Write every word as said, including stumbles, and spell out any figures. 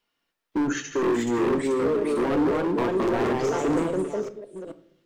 to show you one one one